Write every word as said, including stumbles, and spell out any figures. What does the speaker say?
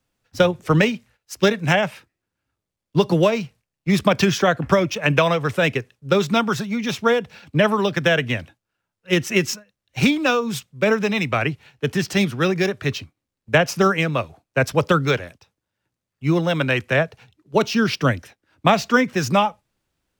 So for me, split it in half, look away, use my two-strike approach, and don't overthink it. Those numbers that you just read, never look at that again. It's it's he knows better than anybody that this team's really good at pitching. That's their M O. That's what they're good at. You eliminate that. What's your strength? My strength is not